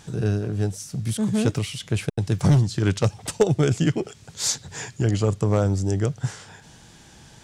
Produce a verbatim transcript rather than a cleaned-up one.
Więc biskup mhm. się troszeczkę świętej pamięci Ryczan pomylił, jak żartowałem z niego.